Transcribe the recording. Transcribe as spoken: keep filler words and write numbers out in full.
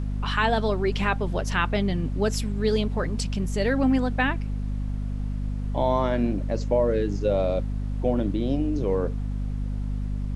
a high-level recap of what's happened and what's really important to consider when we look back? On as far as uh, corn and beans, or?